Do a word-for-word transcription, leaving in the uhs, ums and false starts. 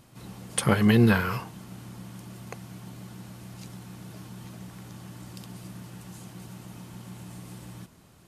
Time in now.